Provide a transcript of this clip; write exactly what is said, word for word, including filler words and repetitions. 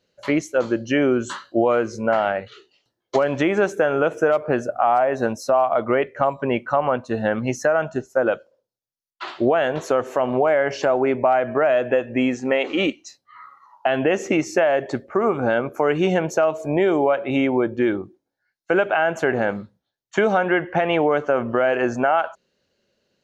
feast of the Jews was nigh. When Jesus then lifted up his eyes and saw a great company come unto him, he said unto Philip, Whence or from where shall we buy bread that these may eat? And this he said to prove him, for he himself knew what he would do. Philip answered him, Two hundred penny worth of bread is not